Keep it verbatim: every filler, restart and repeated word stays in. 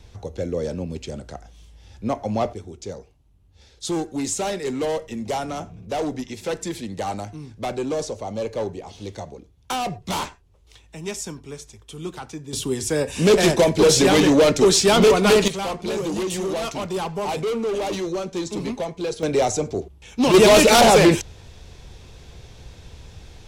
Akope lawyer no mutuanaka. Not Omwape hotel. So we sign a law in Ghana that will be effective in Ghana, mm. but the laws of America will be applicable. Abba! And yes, simplistic to look at it this way. Say, make uh, it complex the way you want to. Make, make it complex the way you want to. I don't know why you want things to mm-hmm. be complex when they are simple. No, because I have been.